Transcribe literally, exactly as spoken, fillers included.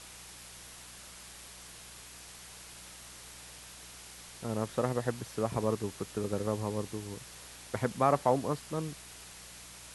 انا بصراحة بحب السباحة برضو وكنت بجربها برضو. بحب بعرف اعوم اصلا.